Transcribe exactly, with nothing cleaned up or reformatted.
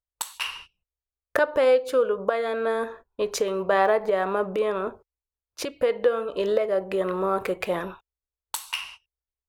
Ka pe iculo banyana i ceng baraja ma bino ci pe dong ilega gin mo keken.